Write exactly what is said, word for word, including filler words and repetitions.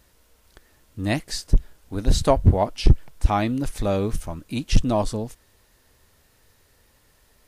Next, with a stopwatch, time the flow from each nozzle